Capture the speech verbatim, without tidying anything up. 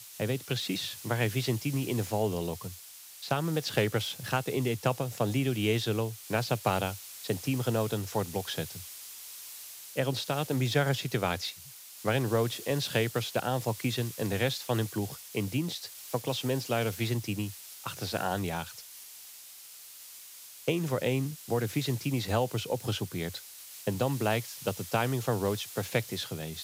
Hij weet precies waar hij Visentini in de val wil lokken. Samen met Schepers gaat hij in de etappe van Lido di Jesolo naar Sappada zijn teamgenoten voor het blok zetten. Er ontstaat een bizarre situatie, waarin Roach en Schepers de aanval kiezen en de rest van hun ploeg in dienst van klassementsleider Visentini achter ze aanjaagt. Eén voor één worden Visentini's helpers opgesoupeerd en dan blijkt dat de timing van Roach perfect is geweest.